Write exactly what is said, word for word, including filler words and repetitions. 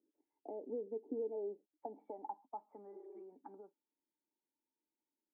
uh, with the Q and A function at the bottom of the screen, and we'll